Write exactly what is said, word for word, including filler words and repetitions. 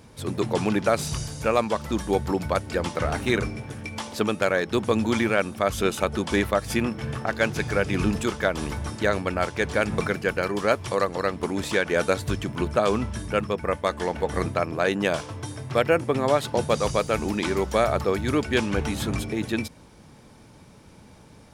untuk komunitas dalam waktu dua puluh empat jam terakhir. Sementara itu, pengguliran fase satu B vaksin akan segera diluncurkan yang menargetkan pekerja darurat, orang-orang berusia di atas tujuh puluh tahun, dan beberapa kelompok rentan lainnya. Badan Pengawas Obat-obatan Uni Eropa atau European Medicines Agency